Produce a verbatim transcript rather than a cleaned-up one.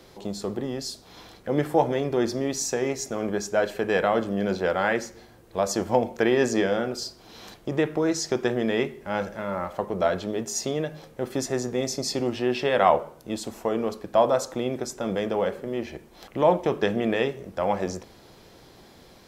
Um pouquinho sobre isso. Eu me formei em dois mil e seis na Universidade Federal de Minas Gerais, lá se vão treze anos. E depois que eu terminei a, a faculdade de Medicina, eu fiz residência em Cirurgia Geral. Isso foi no Hospital das Clínicas, também da U F M G. Logo que eu terminei, então, a residência